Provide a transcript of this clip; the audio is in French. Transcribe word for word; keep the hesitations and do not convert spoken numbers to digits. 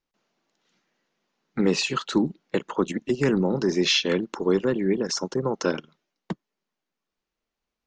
Mais surtout, elle produit également des échelles pour évaluer la santé mentale.